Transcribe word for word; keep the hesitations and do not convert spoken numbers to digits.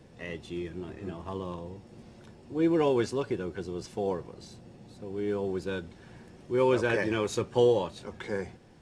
edgy and, you know, hello. We were always lucky though because there was four of us, so we always had, we always okay. had, you know, support. Okay.